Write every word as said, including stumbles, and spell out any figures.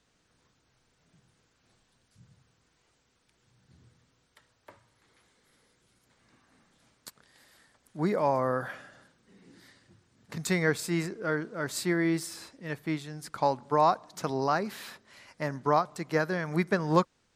We are continuing our, season, our, our series in Ephesians called Brought to Life and Brought Together. And we've been looking